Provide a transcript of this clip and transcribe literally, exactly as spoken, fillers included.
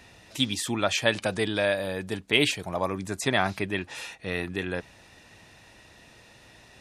sulla scelta del, eh, del pesce, con la valorizzazione anche del, eh, del